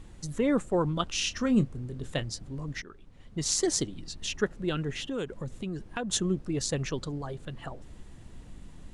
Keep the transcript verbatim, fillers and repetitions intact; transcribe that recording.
is therefore much strengthened the defense of luxury. Necessities, strictly understood, are things absolutely essential to life and health.